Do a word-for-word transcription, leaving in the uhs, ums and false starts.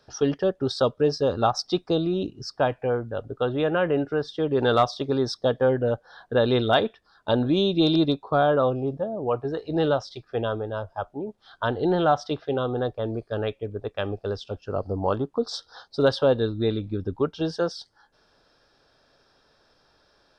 filter to suppress elastically scattered, uh, because we are not interested in elastically scattered uh, Rayleigh light, and we really require only the what is the inelastic phenomena happening, and inelastic phenomena can be connected with the chemical structure of the molecules. So, that is why they really give the good results.